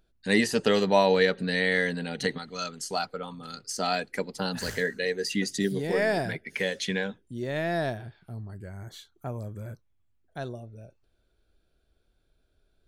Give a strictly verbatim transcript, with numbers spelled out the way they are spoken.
And I used to throw the ball way up in the air, and then I would take my glove and slap it on my side a couple times like Eric Davis used to before yeah. he would make the catch, you know? Yeah. Oh, my gosh. I love that. I love that.